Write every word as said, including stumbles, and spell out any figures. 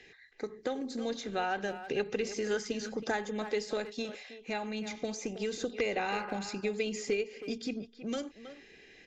Tô tão desmotivada, eu preciso assim escutar de uma pessoa que realmente conseguiu superar, conseguiu vencer e que man...